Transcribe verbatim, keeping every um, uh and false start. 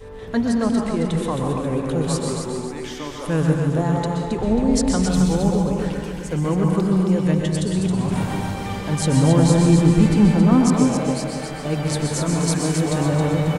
and does not appear to follow it very closely. Further than that, he always comes more awake the moment Volumnia ventures to lead off, and Sir Norris is repeating her last words, begs with some dismay to know